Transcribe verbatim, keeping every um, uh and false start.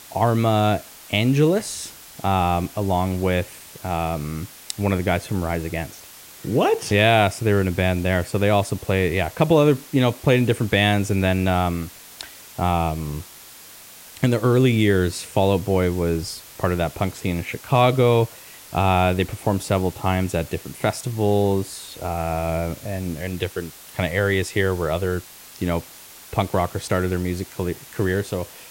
Arma Angelus, um, along with um, one of the guys from Rise Against. What? Yeah, so they were in a band there. So they also played, yeah, a couple other, you know, played in different bands. And then um, um, in the early years, Fall Out Boy was part of that punk scene in Chicago. Uh, they performed several times at different festivals uh, and in different kind of areas here where other, you know, punk rockers started their music career. So